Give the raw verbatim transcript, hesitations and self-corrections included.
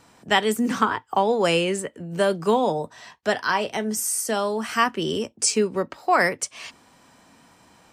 That is not always the goal, but I am so happy to report